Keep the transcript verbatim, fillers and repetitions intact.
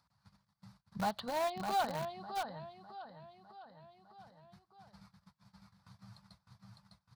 But where are you but going? Where are you going? Where are you going? Where are you going? Where are you going?